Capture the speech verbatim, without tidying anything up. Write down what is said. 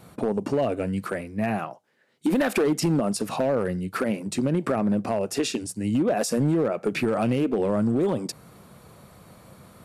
pull the plug on Ukraine now. Even after eighteen months of horror in Ukraine, too many prominent politicians in the U S and Europe appear unable or unwilling to